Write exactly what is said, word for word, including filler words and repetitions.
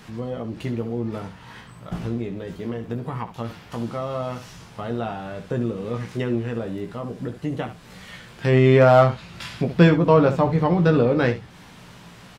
với ông Kim Jong Un là thử nghiệm này chỉ mang tính khoa học thôi, không có phải là tên lửa hạt nhân hay là gì có mục đích chiến tranh. Thì uh, mục tiêu của tôi là sau khi phóng cái tên lửa này